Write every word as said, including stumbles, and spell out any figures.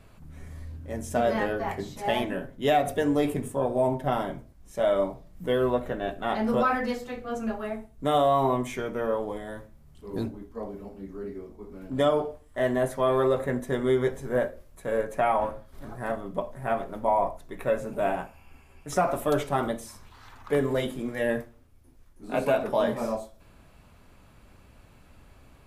inside that, their that container. Shed? Yeah, it's been leaking for a long time. So they're looking at not. And the put, water district wasn't aware? No, I'm sure they're aware. So and, we probably don't need radio equipment. Nope, and that's why we're looking to move it to that to the tower and have a, have it in the box because of that. It's not the first time it's been leaking there at that place.